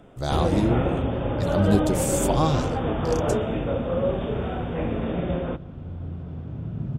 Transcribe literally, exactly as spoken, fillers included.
value, and I'm going to define it.